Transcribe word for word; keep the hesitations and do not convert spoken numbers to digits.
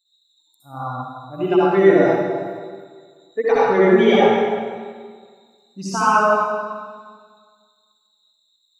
à, đi làm thuê rồi, với cả thuê đi à? Đi xa không?